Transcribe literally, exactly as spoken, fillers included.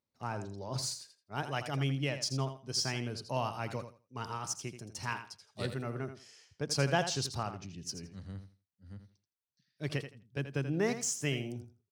I lost, right? Like, I mean, yeah, it's not the same as, oh, I got my ass kicked and tapped yeah. over and over and over. But so that's just part of jiu-jitsu. Mm-hmm. Mm-hmm. Okay, but the next thing